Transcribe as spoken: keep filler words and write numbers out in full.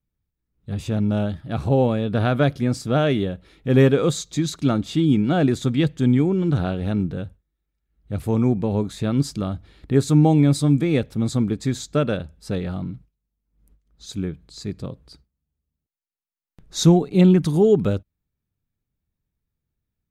Jag känner, jaha, är det här verkligen Sverige? Eller är det Östtyskland, Kina eller Sovjetunionen det här hände? Jag får en obehagskänsla. Det är så många som vet men som blir tystade, säger han. Slut citat. Så enligt Robert